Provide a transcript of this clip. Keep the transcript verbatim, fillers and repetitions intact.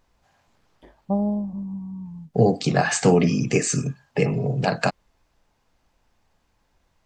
ああ。大きなストーリーです。でも、なんか、